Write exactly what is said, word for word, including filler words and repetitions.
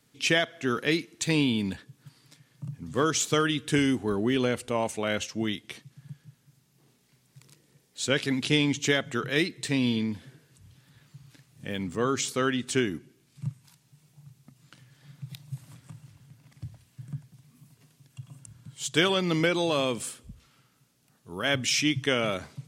chapter eighteen, and verse thirty-two, where we left off last week. Second Kings chapter eighteen and verse thirty-two. Still in the middle of Rabshakeh